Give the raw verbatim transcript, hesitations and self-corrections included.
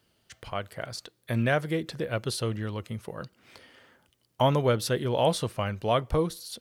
podcast and navigate to the episode you're looking for. On the website, you'll also find blog posts,